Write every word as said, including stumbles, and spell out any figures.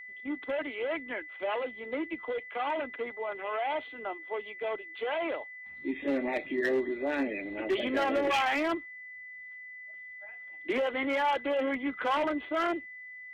You pretty ignorant, fella. You need to quit calling people and harassing them before you go to jail. You sound like you're older than I am. And I Do you know I who I am? Do you have any idea who you calling, son?